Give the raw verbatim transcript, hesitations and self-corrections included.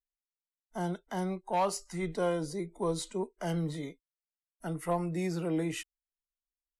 and n cos theta is equals to mg, and from these relations